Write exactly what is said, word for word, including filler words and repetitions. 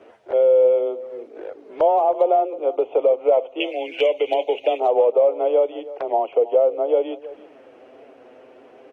ما اولا به اصطلاح رفتیم اونجا، به ما گفتن هوادار نیارید، تماشاگر نیارید.